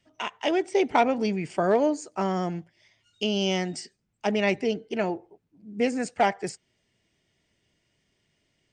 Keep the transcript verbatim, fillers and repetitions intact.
I I would say probably referrals. Um, and I mean, I think, you know, business practice